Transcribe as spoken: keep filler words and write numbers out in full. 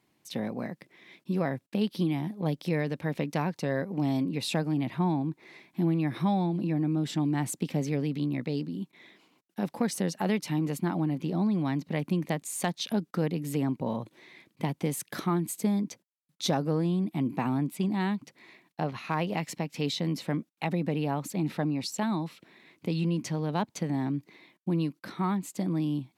at work. You are faking it like you're the perfect doctor when you're struggling at home. And when you're home, you're an emotional mess because you're leaving your baby. Of course, there's other times, it's not one of the only ones, but I think that's such a good example that this constant juggling and balancing act of high expectations from everybody else and from yourself, that you need to live up to them. When you constantly